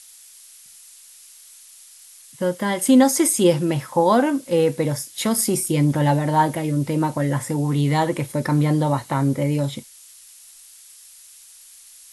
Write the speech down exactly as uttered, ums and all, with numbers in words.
Total, sí, no sé si es mejor, eh, pero s- yo sí siento la verdad que hay un tema con la seguridad que fue cambiando bastante, digo, yo-